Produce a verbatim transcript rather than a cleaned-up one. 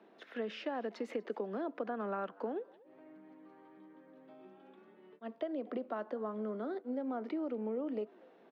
ஃப்ரெஷ்ஷாக அரைச்சி சேர்த்துக்கோங்க, அப்போ தான் நல்லாயிருக்கும். மட்டன் எப்படி பார்த்து வாங்கணுன்னா இந்த மாதிரி ஒரு முழு லெக்